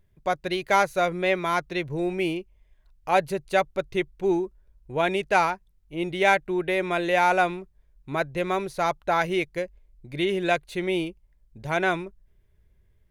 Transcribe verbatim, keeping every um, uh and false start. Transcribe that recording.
पत्रिकासभमे मातृभूमि, Azhchappathippu, Vanita, India today Malayalam, Madhyamam साप्ताहिक, गृहलक्ष्मी, धनम।